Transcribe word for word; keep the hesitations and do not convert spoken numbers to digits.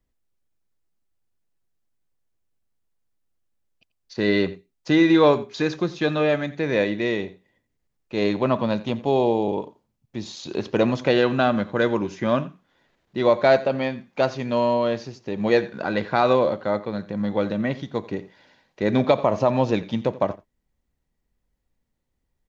Sí, sí, digo, sí es cuestión obviamente de ahí de que, bueno, con el tiempo, pues esperemos que haya una mejor evolución. Digo, acá también casi no es este muy a- alejado, acá con el tema igual de México, que, que nunca pasamos del quinto partido.